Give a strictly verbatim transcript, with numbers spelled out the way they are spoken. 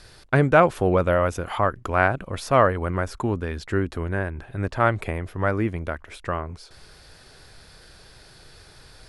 I am doubtful whether I was at heart glad or sorry when my school days drew to an end, and the time came for my leaving Doctor Strong's.